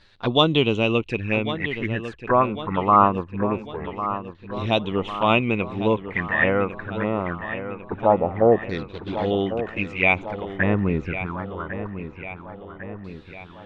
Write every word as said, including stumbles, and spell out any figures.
I wondered as I looked at him if he had sprung from a line of ministers. He had the refinement of look and air of command, which all the heritage of the old ecclesiastical families of New England.